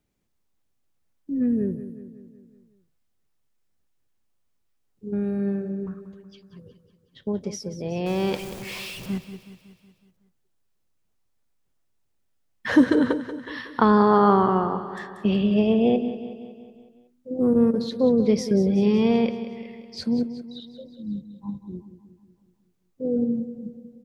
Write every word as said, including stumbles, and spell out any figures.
うん。うーん、まあ、確かに。そうですね。ああ、ええ、うん、そうですね。そう、そう、うん。